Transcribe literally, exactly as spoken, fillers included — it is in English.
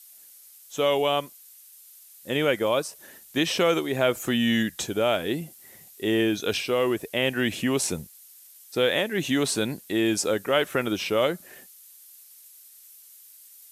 So, um, anyway, guys, this show that we have for you today is a show with Andrew Hewison. So Andrew Hewison is a great friend of the show.